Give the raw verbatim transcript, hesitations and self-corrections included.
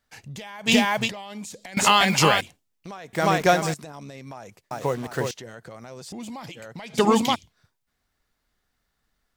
Gabby, Gabby, Guns, and Andre. Mike, I mean, Mike, Guns I mean, is now named Mike, according Mike, to Chris Jericho. And I listen Who's Mike? Jericho. Mike the Rookie.